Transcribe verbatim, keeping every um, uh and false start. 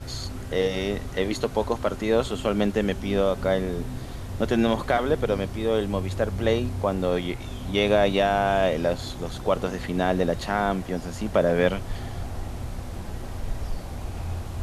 Eh, he visto pocos partidos, usualmente me pido acá el... No tenemos cable, pero me pido el Movistar Play cuando llega ya los, los cuartos de final de la Champions, así, para ver